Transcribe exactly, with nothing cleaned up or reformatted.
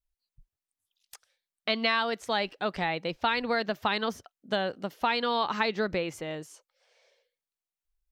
And now it's like, okay, they find where the final the the final Hydra base is.